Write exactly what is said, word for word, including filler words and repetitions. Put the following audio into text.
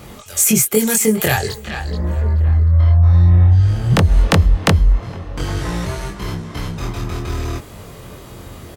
Sistema Central.